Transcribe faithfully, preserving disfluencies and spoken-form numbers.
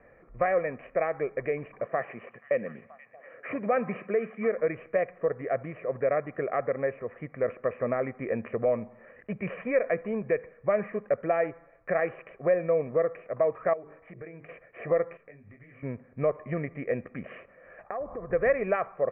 violent struggle against a fascist enemy. Should one display here a respect for the abyss of the radical otherness of Hitler's personality and so on, it is here, I think, that one should apply Christ's well-known words about how he brings swords and division, not unity and peace. Out of the very love for